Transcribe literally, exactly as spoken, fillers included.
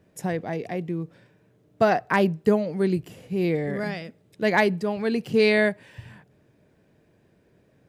type. I, I do. But I don't really care. Right. Like, I don't really care.